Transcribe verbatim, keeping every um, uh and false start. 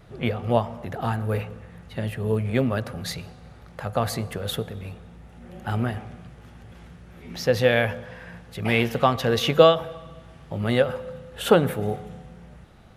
仰望，你的安慰。现在主与我们同行，祷告信主耶稣的名，阿们。谢谢姐妹刚才的诗歌，我们要顺服